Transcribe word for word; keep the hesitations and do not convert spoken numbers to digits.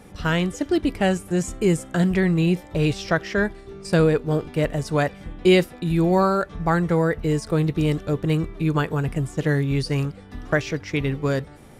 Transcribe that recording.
pine simply because this is underneath a structure, so it won't get as wet. If your barn door is going to be an opening, you might want to consider using pressure treated wood.